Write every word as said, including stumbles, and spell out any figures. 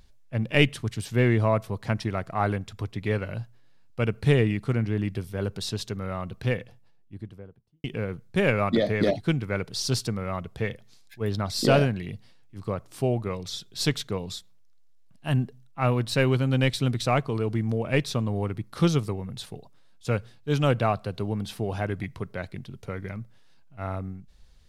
and eight, which was very hard for a country like Ireland to put together. But a pair, you couldn't really develop a system around a pair. You could develop a pair around yeah, a pair, yeah. but you couldn't develop a system around a pair. Whereas now suddenly yeah. you've got four girls, six girls. And I would say within the next Olympic cycle, there'll be more eights on the water because of the women's four. So there's no doubt that the women's four had to be put back into the program. Um,